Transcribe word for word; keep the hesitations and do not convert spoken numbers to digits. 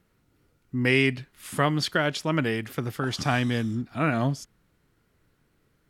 made from scratch lemonade for the first time in, I don't know,